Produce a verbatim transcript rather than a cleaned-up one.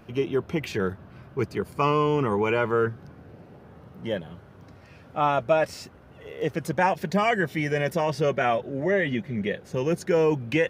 to get your picture with your phone or whatever, you know. Uh, but if it's about photography, then it's also about where you can get. So let's go get